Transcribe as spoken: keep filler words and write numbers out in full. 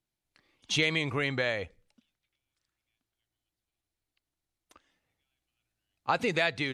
Jamie in Green Bay. I think that dude